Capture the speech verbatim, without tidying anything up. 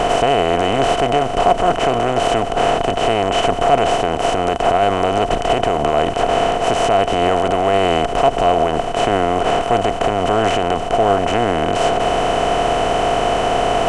say they used to give proper children's soup to change to Protestants in the time of the potato blight. Society over the way Papa went to for the conversion of poor Jews.